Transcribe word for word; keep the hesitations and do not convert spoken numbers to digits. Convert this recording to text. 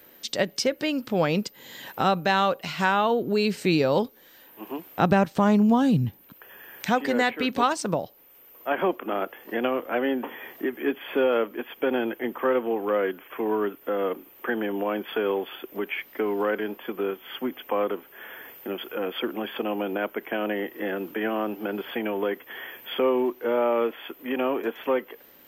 A tipping point about how we feel mm-hmm. about fine wine. How can yeah, that sure. be possible? I hope not. You know, I mean, it, it's uh, it's been an incredible ride for uh, premium wine sales, which go right into the sweet spot of, you know, uh, certainly Sonoma and Napa County and beyond Mendocino Lake. So, uh, you know, it's like